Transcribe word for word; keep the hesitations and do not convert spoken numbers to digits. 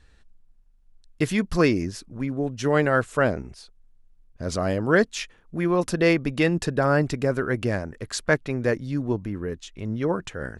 If you please, we will join our friends. As I am rich, we will today begin to dine together again, expecting that you will be rich in your turn.